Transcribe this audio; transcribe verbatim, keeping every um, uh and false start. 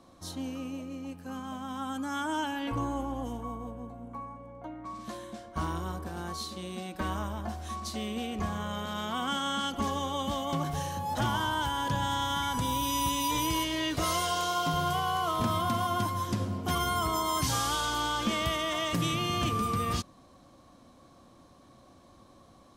지가 날고 아가씨가 지나고 바람이 일고 나의 길을